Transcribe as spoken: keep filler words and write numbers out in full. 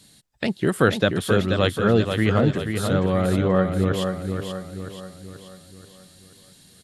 I think your first think episode your first was like early three hundred, so uh, you are you are you are